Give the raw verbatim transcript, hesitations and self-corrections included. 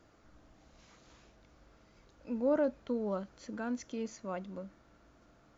город тула цыганские свадьбы